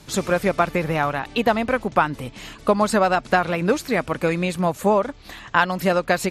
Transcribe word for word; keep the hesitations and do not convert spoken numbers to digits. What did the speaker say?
su precio a partir de ahora. Y también preocupante cómo se va a adaptar la industria, porque hoy mismo Ford ha anunciado casi